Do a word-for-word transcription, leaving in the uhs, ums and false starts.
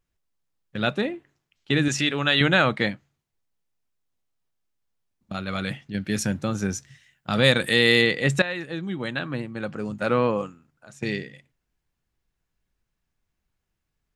¿Te late? ¿Quieres decir una y una o qué? Vale, vale, yo empiezo entonces. A ver, eh, esta es, es muy buena, me, me la preguntaron hace...